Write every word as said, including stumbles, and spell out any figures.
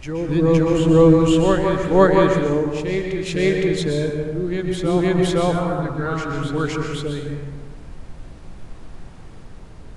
Job rose, rose, forehead, forehead, shaved his, shaved his head, threw himself, himself on the ground and worshipped, saying,